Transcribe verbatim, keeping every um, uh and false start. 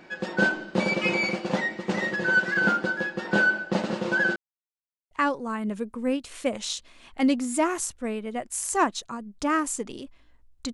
Outline of a great fish, and exasperated at such audacity,